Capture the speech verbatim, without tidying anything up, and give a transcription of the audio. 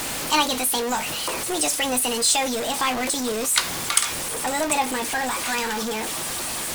and I get the same look. Let me just bring this in and show you if I were to use a little bit of my burlap brown on here.